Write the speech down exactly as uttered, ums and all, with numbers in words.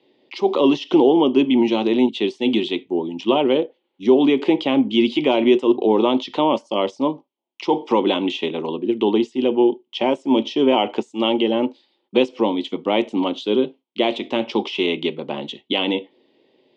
Çok alışkın olmadığı bir mücadelenin içerisine girecek bu oyuncular ve yol yakınken bir iki galibiyet alıp oradan çıkamazsa Arsenal çok problemli şeyler olabilir. Dolayısıyla bu Chelsea maçı ve arkasından gelen West Bromwich ve Brighton maçları gerçekten çok şeye gebe bence. Yani